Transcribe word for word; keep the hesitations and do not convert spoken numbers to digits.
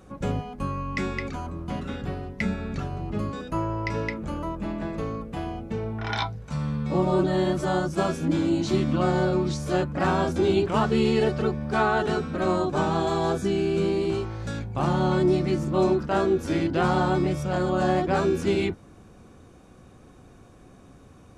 Poloneza zazní, židle už se prázdní, klavír trubka doprovází. Páni vyzvou k tanci, dámy s elegancí.